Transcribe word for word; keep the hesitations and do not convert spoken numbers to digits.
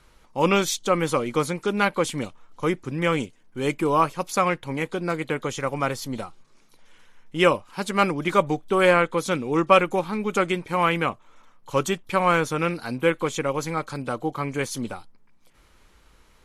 어느 시점에서 이것은 끝날 것이며 거의 분명히 외교와 협상을 통해 끝나게 될 것이라고 말했습니다. 이어 하지만 우리가 묵도해야 할 것은 올바르고 항구적인 평화이며 거짓 평화여서는 안 될 것이라고 생각한다고 강조했습니다.